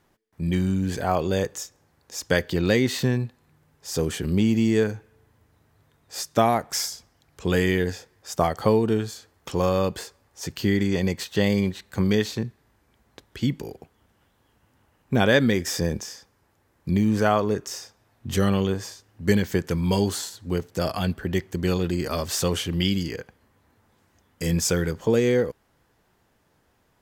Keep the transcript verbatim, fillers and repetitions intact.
news outlets, speculation, social media, stocks, players, stockholders, clubs, Security and Exchange Commission, people. Now that makes sense. News outlets, journalists benefit the most with the unpredictability of social media. Insert a player